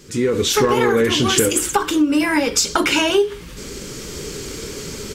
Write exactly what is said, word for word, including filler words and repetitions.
idea of a strong relationship is fucking marriage, okay?